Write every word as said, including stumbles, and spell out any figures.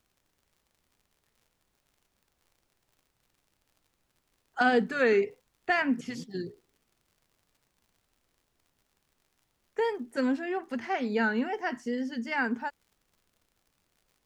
呃，对，但其实，但怎么说又不太一样，因为它其实是这样，它